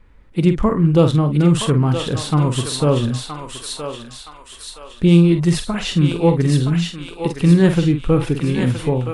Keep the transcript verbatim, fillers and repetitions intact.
A department does not know so much as some of its servants. Being a dispassionate organism, it can never be perfectly informed.